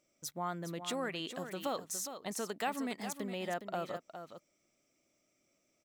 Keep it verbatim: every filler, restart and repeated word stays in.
has won the majority of the votes. And so the government has been made up of a